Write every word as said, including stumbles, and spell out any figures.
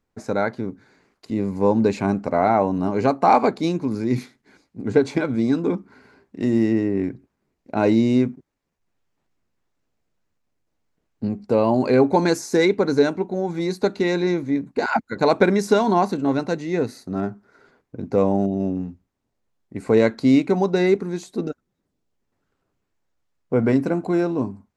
Será que, que vão deixar entrar ou não? Eu já estava aqui, inclusive. Eu já tinha vindo. E aí, então, eu comecei, por exemplo, com o visto aquele, vi- ah, com aquela permissão nossa de noventa dias, né? Então, e foi aqui que eu mudei para o visto estudante. Foi bem tranquilo.